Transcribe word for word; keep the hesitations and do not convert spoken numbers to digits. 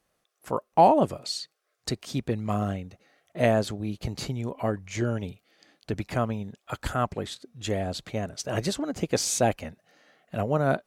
for all of us to keep in mind as we continue our journey to becoming accomplished jazz pianists. And I just want to take a second and I want to